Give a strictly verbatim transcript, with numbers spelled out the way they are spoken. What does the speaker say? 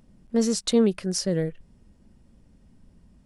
Missus Toomey considered.